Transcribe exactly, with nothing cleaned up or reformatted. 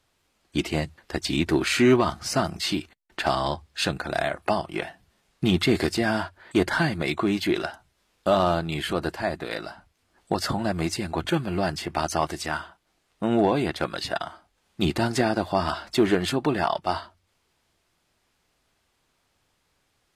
一天，他极度失望丧气，朝圣克莱尔抱怨：“你这个家也太没规矩了。”“啊，你说的太对了，我从来没见过这么乱七八糟的家。”“嗯，我也这么想。你当家的话，就忍受不了吧？”